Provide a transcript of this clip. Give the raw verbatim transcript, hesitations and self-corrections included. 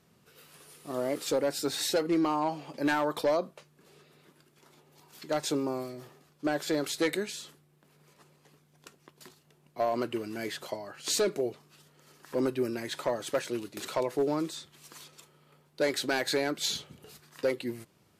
Alright, so that's the seventy mile an hour club. Got some uh, Maxxam stickers. Oh, I'm going to do a nice car. Simple, but I'm going to do a nice car, especially with these colorful ones. Thanks, Maxxam. Thank you.